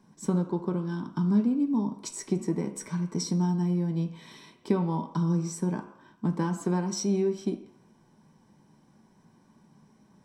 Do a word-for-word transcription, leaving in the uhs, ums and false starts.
その心があまりにもキツキツで疲れてしまわないように、今日も青い空、また素晴らしい夕日、